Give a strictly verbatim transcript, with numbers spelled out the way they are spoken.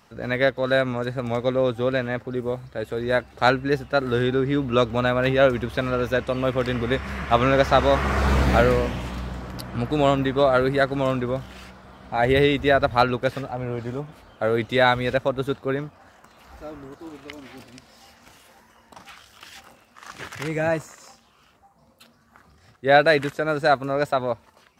এনেকৈ ক'লে মই মই ক'লোঁ জল এনে ফুলিব তাৰপিছত ইয়াক ভাল প্লেচ এটাত লৈ আহিলোঁ সিও ব্লগ বনাই মানে সিয়াৰ ইউটিউব চেনেল আছে তন্ময় ফৰ্টিন বুলি আপোনালোকে চাব আৰু মোকো মৰম দিব আৰু সিয়াকো মৰম দিব আহি আহি এতিয়া এটা ভাল লোকেশ্যন আমি ৰৈ দিলোঁ আৰু এতিয়া আমি ইয়াতে ফটোশ্বুট কৰিম Hey guys, ইয়াৰ এটা ইউটিউব চেনেল আছে আপোনালোকে চাব